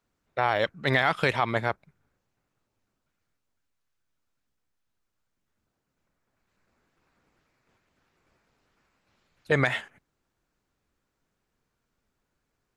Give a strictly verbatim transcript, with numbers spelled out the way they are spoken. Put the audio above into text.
ได้เป็นไงครับเคยทำไหมครับใช่ไหม